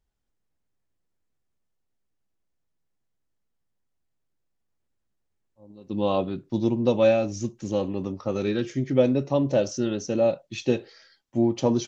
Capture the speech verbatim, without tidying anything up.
Anladım abi. Bu durumda bayağı zıttız anladığım kadarıyla. Çünkü ben de tam tersine mesela işte bu çalışma